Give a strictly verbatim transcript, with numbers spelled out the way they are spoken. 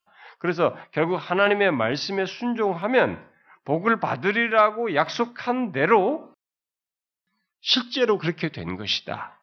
그래서 결국 하나님의 말씀에 순종하면 복을 받으리라고 약속한 대로 실제로 그렇게 된 것이다.